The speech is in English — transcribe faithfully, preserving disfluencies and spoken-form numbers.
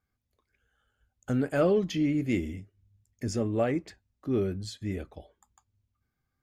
An L G V is a light goods vehicle.